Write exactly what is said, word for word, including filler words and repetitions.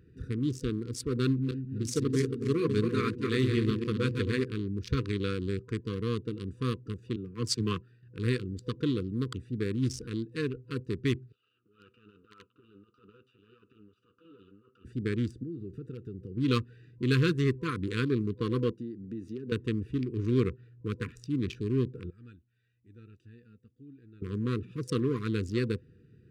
خميسا أسودا بسبب اضطراب دعت إليه ناقبات الهيئة المشغلة لقطارات الأنفاق في العاصمة الهيئة المستقلة للنقل في باريس الآر إيه تي بي. وكانت دعت كل النقابات في الهيئة المستقلة للنقل في باريس منذ فترة طويلة إلى هذه التعبئة للمطالبة بزيادة في الأجور وتحسين شروط العمل. إدارة الهيئة تقول إن العمال حصلوا على زيادة